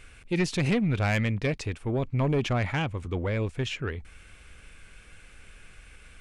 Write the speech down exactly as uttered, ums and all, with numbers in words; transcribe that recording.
It is to him that I am indebted for what knowledge I have of the whale fishery.